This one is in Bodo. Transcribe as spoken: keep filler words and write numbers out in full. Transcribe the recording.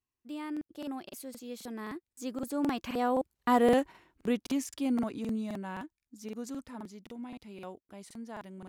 इन्डियान केन' एस'सिएशना जिगुजौ मायथाइयाव आरो ब्रिटिश केन' इउनियना जिगुजौ थामजिद' मायथाइयाव गायसनजादोंमोन।